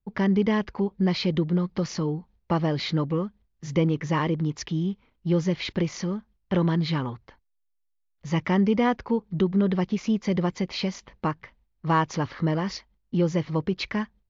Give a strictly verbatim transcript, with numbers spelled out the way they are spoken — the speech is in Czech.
Kandidátku Naše Dubno to jsou Pavel Šnobl, Zdeněk Zárybnický, Josef Šprysl, Roman Žalot. Za kandidátku Dubno dva tisíce dvacet šest pak Václav Chmelař, Josef Vopička,